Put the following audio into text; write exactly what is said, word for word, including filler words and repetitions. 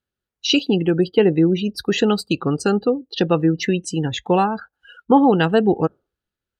Všichni, kdo by chtěli využít zkušeností Koncentu, třeba vyučující na školách, mohou na webu